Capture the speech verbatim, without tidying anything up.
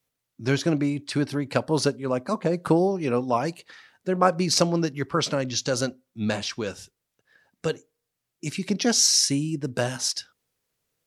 there's going to be two or three couples that you're like, okay, cool. You know, like there might be someone that your personality just doesn't mesh with. But if you can just see the best,